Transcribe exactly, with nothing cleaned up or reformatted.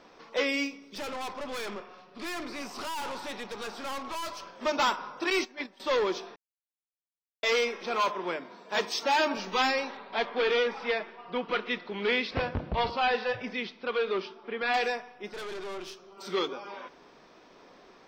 Aí já não há problema. Podemos encerrar o Centro Internacional de Negócios, mandar três mil pessoas. Aí já não há problema. Atestamos bem a coerência do Partido Comunista, ou seja, existem trabalhadores de primeira e trabalhadores de segunda.